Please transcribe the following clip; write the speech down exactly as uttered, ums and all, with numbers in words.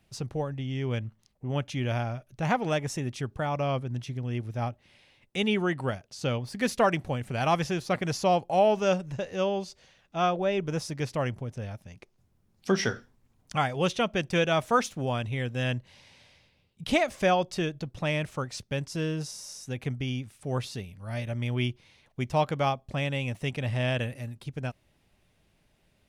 it's important to you, and we want you to have, to have a legacy that you're proud of and that you can leave without any regret. So it's a good starting point for that. Obviously, it's not going to solve all the, the ills, uh, Wade, but this is a good starting point today, I think. For sure. All right, well, let's jump into it. Uh, first one here then. You can't fail to to plan for expenses that can be foreseen, right? I mean, we we talk about planning and thinking ahead and, and keeping that